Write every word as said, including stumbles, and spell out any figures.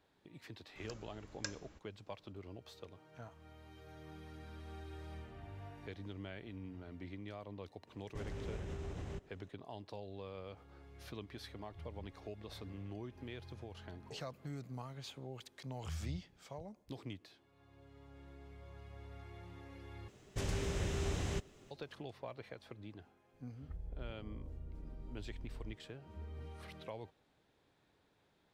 Ik vind het heel belangrijk om je ook kwetsbaar te durven opstellen. Ja. Ik herinner mij in mijn beginjaren dat ik op Knor werkte, heb ik een aantal uh, filmpjes gemaakt waarvan ik hoop dat ze nooit meer tevoorschijn komen. Gaat nu het magische woord Knorvie vallen? Nog niet. Altijd geloofwaardigheid verdienen. Mm-hmm. um, men zegt niet voor niks, hè. Vertrouwen.